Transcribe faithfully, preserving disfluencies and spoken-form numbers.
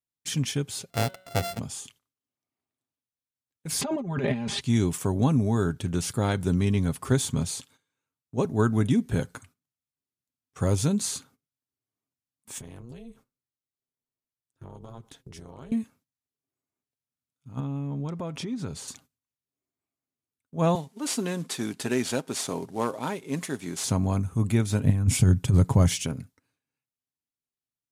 Relationships at Christmas. If someone were to ask you for one word to describe the meaning of Christmas, what word would you pick? Presents? Family? How about joy? Uh, what about Jesus? Well, listen in to today's episode where I interview someone who gives an answer to the question.